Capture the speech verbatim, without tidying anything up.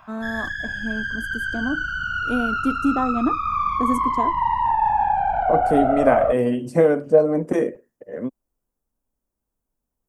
Ah, eh, ¿cómo es que se llama? Eh, Dirty Diana. ¿Lo has escuchado? Ok, mira, eh, yo realmente